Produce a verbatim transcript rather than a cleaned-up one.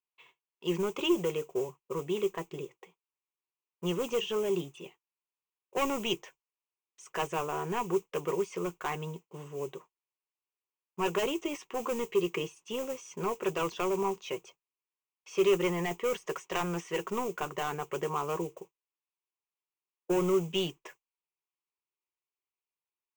И внутри далеко рубили котлеты. Не выдержала Лидия. «Он убит», — сказала она, будто бросила камень в воду. Маргарита испуганно перекрестилась, но продолжала молчать. Серебряный наперсток странно сверкнул, когда она подымала руку. «Он убит!»